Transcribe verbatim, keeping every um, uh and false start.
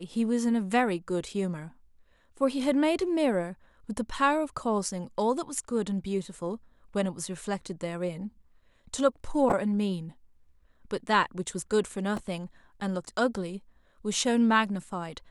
he was in a very good humour, for he had made a mirror with the power of causing all that was good and beautiful, when it was reflected therein, to look poor and mean, but that which was good for nothing and looked ugly was shown magnified